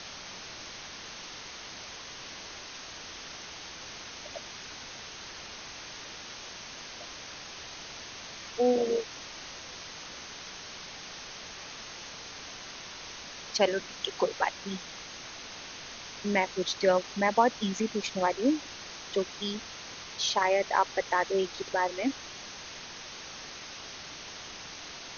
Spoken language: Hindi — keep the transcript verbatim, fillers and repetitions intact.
चलो ठीक है, कोई बात नहीं। मैं पूछती हूँ, मैं बहुत इजी पूछने वाली हूँ जो कि शायद आप बता दो एक ही बार में।